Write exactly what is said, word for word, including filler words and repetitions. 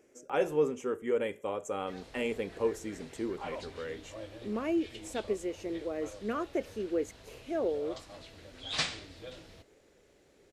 I just wasn't sure if you had any thoughts on anything post-season two with Major Brage. My supposition was not that he was killed,